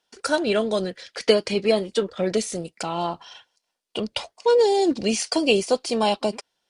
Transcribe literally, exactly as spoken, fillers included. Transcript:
익숙함 이런 거는 그때가 데뷔한 지 좀 덜 됐으니까 좀 톡하는 미숙한 게 있었지만 약간